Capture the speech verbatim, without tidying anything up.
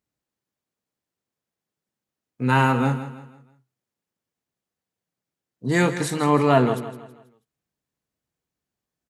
Nada. Yo digo que es una burla a los